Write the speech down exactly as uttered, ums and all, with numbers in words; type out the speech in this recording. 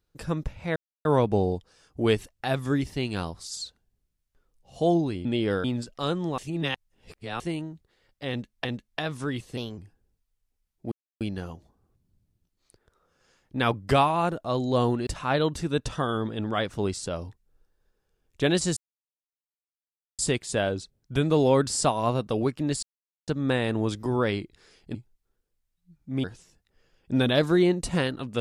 comparable with everything else. Holy near means unlike nothing and, and everything we, we know. Now, God alone is entitled to the term, and rightfully so. Genesis six says, "Then the Lord saw that the wickedness of man was great in the earth, and that every intent of the